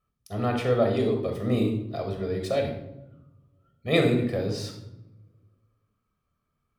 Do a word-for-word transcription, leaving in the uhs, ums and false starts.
I'm not sure about you, but for me, that was really exciting. Mainly because